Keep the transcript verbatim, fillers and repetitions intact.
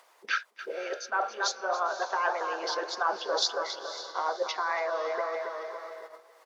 It's not just the, the families, it's not just uh, the child.